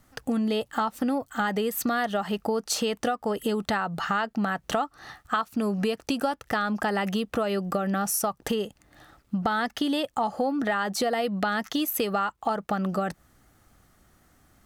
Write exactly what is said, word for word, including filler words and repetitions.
उनले आफ्नो आदेशमा रहेको क्षेत्रको एउटा भाग मात्र आफ्नो व्यक्तिगत कामका लागि प्रयोग गर्न सक्थे, बाँकीले अहोम राज्यलाई बाँकी सेवा अर्पण गर्थे।